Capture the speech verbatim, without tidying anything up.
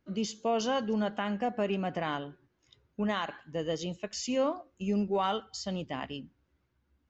Disposa d'una tanca perimetral, un arc de desinfecció i un gual sanitari.